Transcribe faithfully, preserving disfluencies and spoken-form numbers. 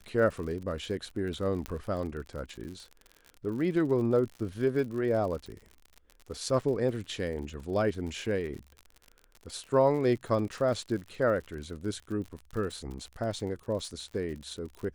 carefully by Shakespeare's own profounder touches, the reader will note the vivid reality, the subtle interchange of light and shade, the strongly contrasted characters of this group of persons passing across the stage so quickly.